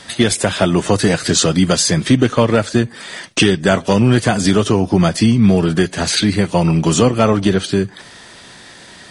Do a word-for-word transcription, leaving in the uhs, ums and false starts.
یکی از تخلفات اقتصادی و صنفی به کار رفته که در قانون تعزیرات حکومتی مورد تصریح قانونگذار قرار گرفته